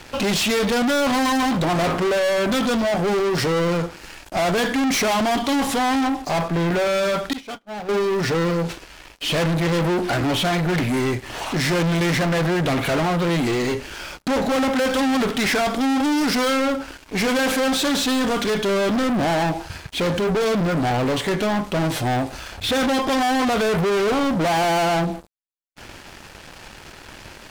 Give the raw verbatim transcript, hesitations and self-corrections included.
Tissier demeurant dans la plaine de Montrouge, avec une charmante enfant, appelée le petit chaperon rouge. C'est, vous direz-vous, un nom singulier, je ne l'ai jamais vu dans le calendrier. Pourquoi l'appelait-on le petit chaperon rouge? Je vais faire cesser votre étonnement. C'est tout bonnement lorsqu'étant enfant, ses beaux parents l'avaient vu au blanc.